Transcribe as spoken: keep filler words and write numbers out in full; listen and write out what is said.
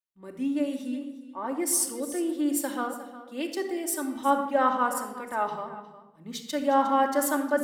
मदीयैः आयस्रोतैः सह के च ते सम्भाव्याः सङ्कटाः अनिश्चयाः च सम्पद्यन्ते।